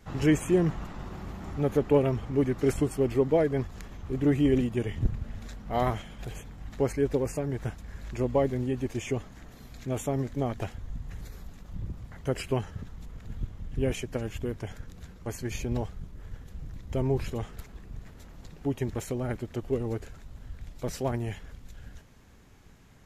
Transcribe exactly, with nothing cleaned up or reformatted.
джи семь, на котором будет присутствовать Джо Байден и другие лидеры. А после этого саммита Джо Байден едет еще на саммит НАТО. Так что я считаю, что это посвящено тому, что Путин посылает вот такое вот послание